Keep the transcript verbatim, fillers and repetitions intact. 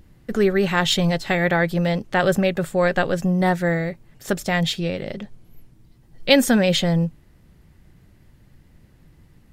Basically rehashing a tired argument that was made before that was never substantiated. In summation,